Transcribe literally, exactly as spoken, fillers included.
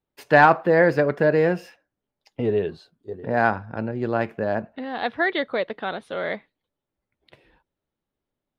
stout there. Is that what that is? It is. It is. Yeah, I know you like that. Yeah, I've heard you're quite the connoisseur.